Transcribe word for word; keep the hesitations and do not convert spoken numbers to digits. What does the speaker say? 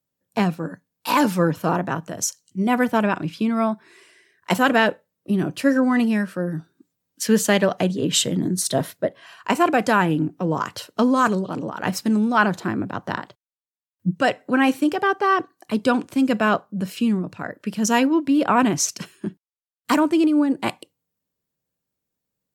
ever, ever thought about this. Never thought about my funeral. I thought about, you know, trigger warning here for suicidal ideation and stuff, but I thought about dying a lot, a lot, a lot, a lot. I've spent a lot of time about that. But when I think about that, I don't think about the funeral part because I will be honest. I don't think anyone, I,